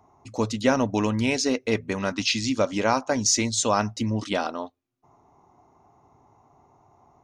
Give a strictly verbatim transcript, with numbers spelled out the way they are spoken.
Il quotidiano bolognese ebbe una decisiva virata in senso anti-murriano.